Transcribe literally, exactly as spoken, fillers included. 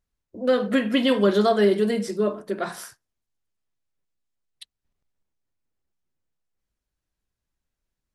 那毕毕竟我知道的也就那几个嘛，对吧？